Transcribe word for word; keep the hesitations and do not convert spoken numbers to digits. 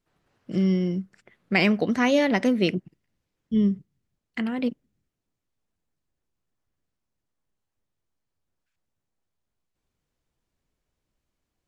Ừ. Mà em cũng thấy á, là cái việc ừ. Anh nói đi.